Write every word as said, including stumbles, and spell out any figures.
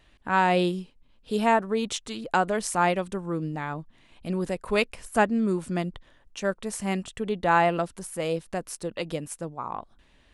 I... He had reached the other side of the room now, and with a quick, sudden movement, jerked his hand to the dial of the safe that stood against the wall.